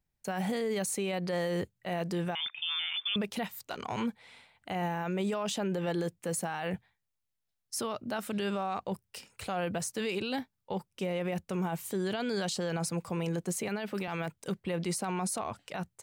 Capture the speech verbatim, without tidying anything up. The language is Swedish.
så här, hej jag ser dig, eh, du är bekräftar någon. Eh, men jag kände väl lite så här, så där får du vara och klara det bäst du vill. Och eh, jag vet de här fyra nya tjejerna som kom in lite senare i programmet upplevde ju samma sak. Att